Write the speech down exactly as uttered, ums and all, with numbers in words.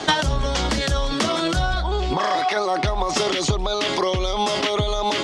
Que en la cama se resuelven los problemas, pero el amor